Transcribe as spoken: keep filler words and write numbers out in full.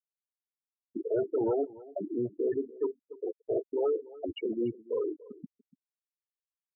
He also wrote and illustrated books of folklore and Chinese stories.